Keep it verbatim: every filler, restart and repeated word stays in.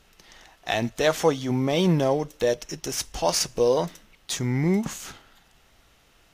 And therefore you may note that it is possible to move